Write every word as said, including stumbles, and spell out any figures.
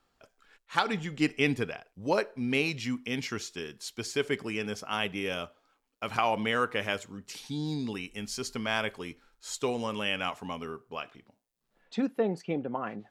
How did you get into that? What made you interested specifically in this idea of how America has routinely and systematically stolen land out from other Black people? Two things came to mind.